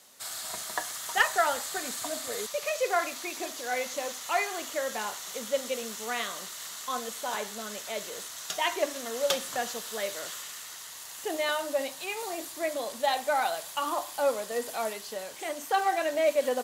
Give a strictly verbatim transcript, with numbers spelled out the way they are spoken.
That garlic's pretty slippery. Because you've already pre-cooked your artichokes, all you really care about is them getting browned on the sides and on the edges. That gives them a really special flavor. So now I'm going to evenly sprinkle that garlic all over those artichokes. And some are going to make it to the